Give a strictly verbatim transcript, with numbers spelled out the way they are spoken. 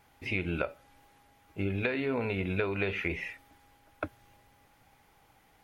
Yella, yella yiwen yella ulac-it.